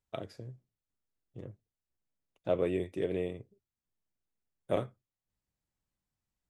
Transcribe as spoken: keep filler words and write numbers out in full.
Actually, yeah. How about you? Do you have any? Huh?